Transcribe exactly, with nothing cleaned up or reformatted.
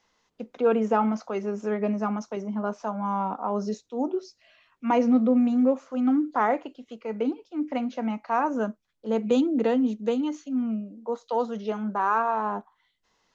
que priorizar umas coisas, organizar umas coisas em relação a, aos estudos, mas no domingo eu fui num parque que fica bem aqui em frente à minha casa. Ele é bem grande, bem assim, gostoso de andar,